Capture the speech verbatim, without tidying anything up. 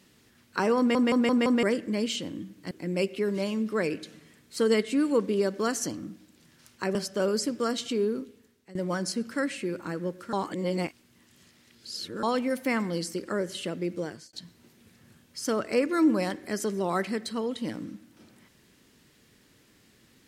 I will make a great nation and make your name great, so that you will be a blessing. I will bless those who bless you, and the ones who curse you I will curse. Through all your families the earth shall be blessed. So Abram went as the Lord had told him.